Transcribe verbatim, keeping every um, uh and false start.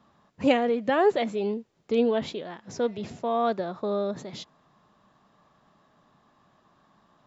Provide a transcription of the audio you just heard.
ya they dance as in during worship lah so before the whole session